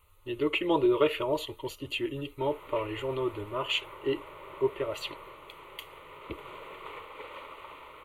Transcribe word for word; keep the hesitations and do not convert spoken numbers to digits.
Les documents de référence sont constitués uniquement par les journaux de marche et opération.